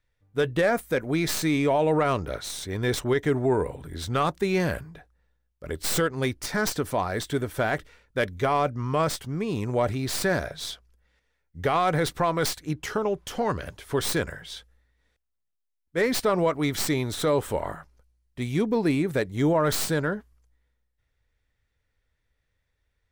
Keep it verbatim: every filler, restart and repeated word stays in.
The death that we see all around us in this wicked world is not the end, but it certainly testifies to the fact that God must mean what he says. God has promised eternal torment for sinners. Based on what we've seen so far, do you believe that you are a sinner?